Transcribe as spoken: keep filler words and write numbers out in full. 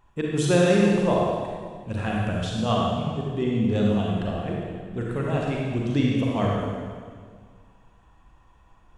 It was then eight o'clock. At half past nine, it being then high tide, the Carnatic would leave the harbour.